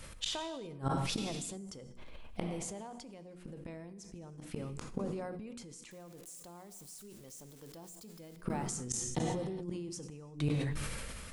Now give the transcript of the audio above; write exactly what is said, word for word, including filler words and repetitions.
Shyly enough, he had assented, and they set out together for the barrens beyond the field, where the arbutus trailed its stars of sweetness under the dusty dead grasses and withered leaves of the old year.